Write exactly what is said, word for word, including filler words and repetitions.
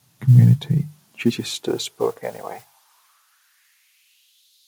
communicate. She just uh, spoke anyway.